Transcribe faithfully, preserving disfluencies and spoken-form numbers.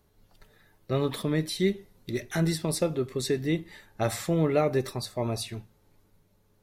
Dans notre métier, il est indispensable de posséder à fond l'art des transformations.